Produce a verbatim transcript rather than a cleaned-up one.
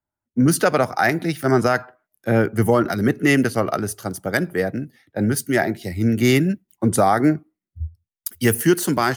Müsste aber doch eigentlich, wenn man sagt, äh, wir wollen alle mitnehmen, das soll alles transparent werden, dann müssten wir eigentlich ja hingehen und sagen, ihr führt zum Beispiel